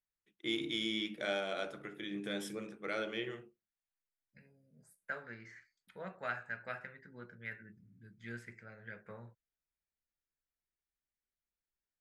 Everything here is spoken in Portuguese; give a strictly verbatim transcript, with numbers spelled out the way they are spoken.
E, e a, a tua preferida então é a segunda temporada mesmo? Hum, talvez. Ou a quarta. A quarta é muito boa também, a do, do Joseph lá no Japão.